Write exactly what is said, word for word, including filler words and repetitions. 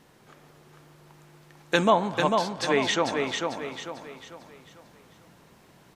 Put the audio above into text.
Een man had twee zonen.